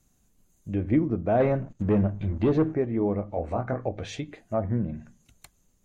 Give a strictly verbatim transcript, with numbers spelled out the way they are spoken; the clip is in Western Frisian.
De wylde bijen binne yn dizze perioade al wakker op 'e syk nei húning.